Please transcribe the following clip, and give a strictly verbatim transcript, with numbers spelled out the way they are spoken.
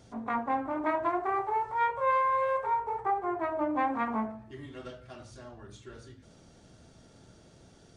Even you know that kind of sound where it's stressy.